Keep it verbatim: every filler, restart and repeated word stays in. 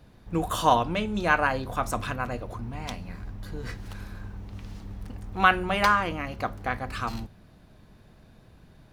หนูขอไม่มีอะไรความสัมพันธ์อะไรกับคุณแม่อย่างเงี้ยคือมันไม่ได้ไงกับการกระทำ